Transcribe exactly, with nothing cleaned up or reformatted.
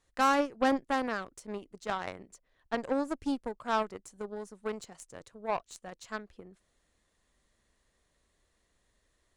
Guy went then out to meet the giant, and all the people crowded to the walls of Winchester to watch their champion.